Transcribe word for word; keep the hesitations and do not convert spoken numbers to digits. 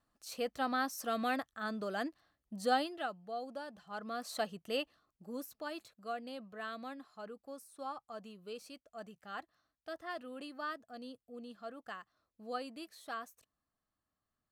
क्षेत्रमा श्रमण आन्दोलन, जैन र बौद्ध धर्मसहितले घुसपैठ गर्ने ब्राह्मणहरूको स्व अधिवेशित अधिकार तथा रूढिवाद अनि उनीहरूका वैदिक शास्त्र